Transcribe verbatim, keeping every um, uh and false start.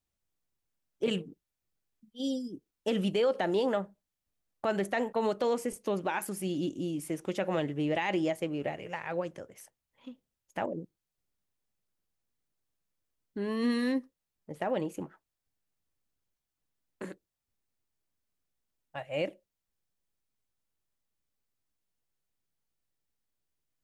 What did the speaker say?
El, y el video también, ¿no? Cuando están como todos estos vasos y, y, y se escucha como el vibrar y hace vibrar el agua y todo eso. Está bueno. Mm, está buenísimo. A ver.